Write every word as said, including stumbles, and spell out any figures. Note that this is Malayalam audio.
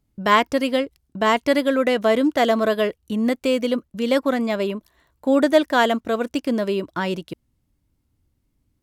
ബാറ്ററികൾ ബാറ്ററികളുടെ വരും തലമുറകൾ ഇന്നത്തേതിലും വിലകുറഞ്ഞവയും കൂടുതൽ കാലം പ്രവർത്തിക്കുന്നവയും ആയിരിക്കും.